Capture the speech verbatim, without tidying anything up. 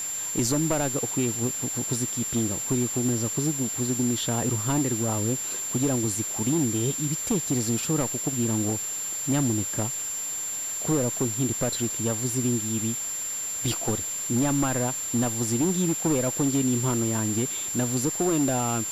izo mbaraga ukwiye kuzikipinga, ukwiye kumeza kuzigumisha iruhande rwawe kugira ngo zikurinde ibitekerezo bishobora kukubwira ngo nyamuneka kubera ko Nkindi Patrick yavuze ibi ngibi bikore, nyamara navuze ibi ngibi kubera ko ngiye n'impano yanjye, navuze ko wenda